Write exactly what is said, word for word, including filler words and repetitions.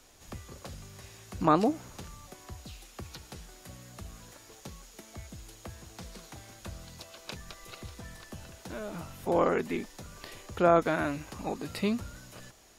Mano. Uh, for the clock and all the thing.